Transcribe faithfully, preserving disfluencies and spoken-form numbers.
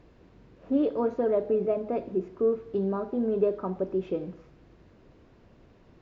he also represented his school in multimedia competitions